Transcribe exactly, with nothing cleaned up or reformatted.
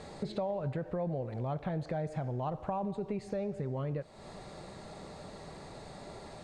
Install a drip rail molding. A lot of times guys have a lot of problems with these things. They wind up